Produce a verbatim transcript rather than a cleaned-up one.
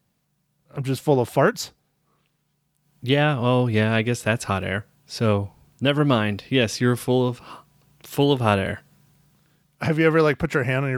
I'm just full of farts? Yeah, oh yeah, I guess that's hot air. So, never mind. Yes, you're full of full of hot air. Have you ever like put your hand on your